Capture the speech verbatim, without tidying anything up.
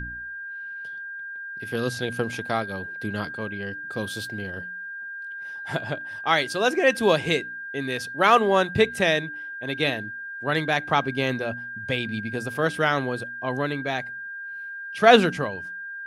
If you're listening from Chicago, do not go to your closest mirror. All right, so let's get into a hit in this. Round one, pick ten. And again, running back propaganda, baby, because the first round was a running back treasure trove.